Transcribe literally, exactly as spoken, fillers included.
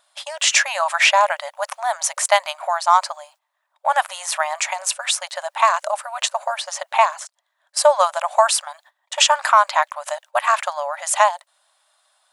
huge tree overshadowed it with limbs extending horizontally. One of these ran transversely to the path over which the horses had passed, so low that a horseman, to shun contact with it, would have to lower his head.